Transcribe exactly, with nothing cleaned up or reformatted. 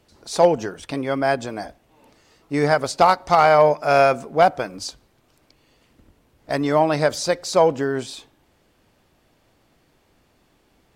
soldiers. Can you imagine that? You have a stockpile of weapons, and you only have six soldiers